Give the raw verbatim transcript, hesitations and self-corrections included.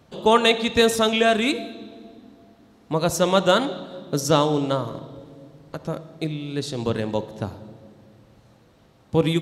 कोणे कितें सांगल्यारी म्हाका समाधान जावं ना. आतां इल्लेशें बरें बघता. पर